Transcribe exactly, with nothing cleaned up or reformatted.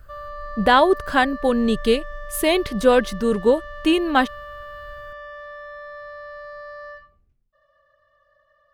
Daud Khan পন্নীকে Saint George দুর্গ তিন মাস